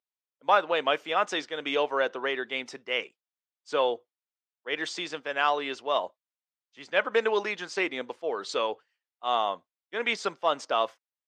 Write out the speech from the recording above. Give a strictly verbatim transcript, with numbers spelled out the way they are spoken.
And by the way, my fiance is going to be over at the Raider game today. So, Raiders season finale as well. She's never been to Allegiant Stadium before, so um, going to be some fun stuff.